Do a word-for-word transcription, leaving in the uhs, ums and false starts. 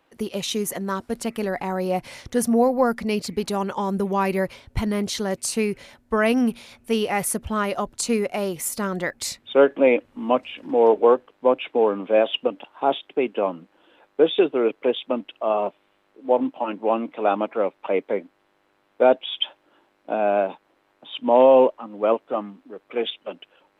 the issues in that particular area? Does more work need to be done on the wider peninsula to bring the uh, supply up to a standard? Certainly much more work, much more investment has to be done. This is the replacement of one point one kilometre of piping. That's uh, a small and welcome replacement